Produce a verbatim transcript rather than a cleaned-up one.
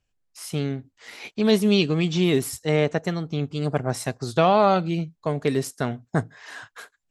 Sim. E mas, amigo, me diz, é, tá tendo um tempinho para passear com os dog? Como que eles estão?